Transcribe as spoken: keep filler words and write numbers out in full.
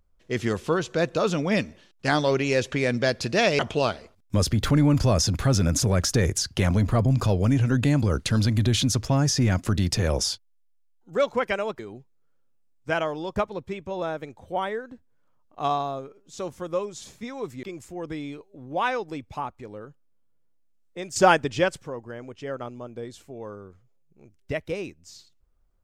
If your first bet doesn't win, download E S P N Bet today to play. Must be twenty-one plus and present in select states. Gambling problem? Call one eight hundred gambler. Terms and conditions apply. See app for details. Real quick, I know a few that are a couple of people have inquired. Uh, so for those few of you looking for the wildly popular Inside the Jets program, which aired on Mondays for decades,